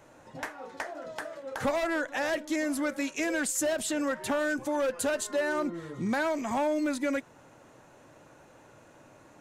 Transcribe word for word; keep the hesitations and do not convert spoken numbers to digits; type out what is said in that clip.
Carter Atkins with the interception return for a touchdown. Mountain Home is going to